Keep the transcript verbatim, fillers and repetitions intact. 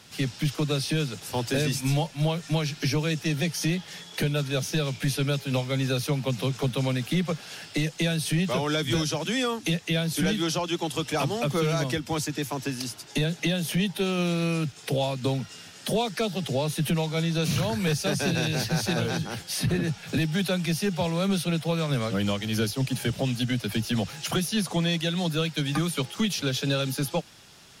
qui est plus qu'audacieuse. Fantaisiste. Euh, moi, moi, moi, j'aurais été vexé qu'un adversaire puisse mettre une organisation contre, contre mon équipe. Et, et ensuite. Bah on l'a vu ben, aujourd'hui, hein. Et, et ensuite. Tu l'as vu aujourd'hui contre Clermont, que, à quel point c'était fantaisiste. Et, et ensuite, euh, trois. Donc, trois quatre trois, c'est une organisation, mais ça, c'est, c'est, c'est, c'est les buts encaissés par l'O M sur les trois derniers matchs. Ouais, une organisation qui te fait prendre dix buts, effectivement. Je précise qu'on est également en direct vidéo sur Twitch, la chaîne R M C Sport.